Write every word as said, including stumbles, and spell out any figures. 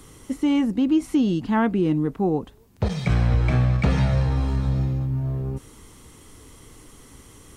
This is B B C Caribbean Report.